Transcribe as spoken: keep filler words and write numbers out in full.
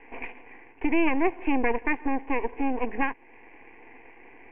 Today in this chamber, the First Minister is saying exactly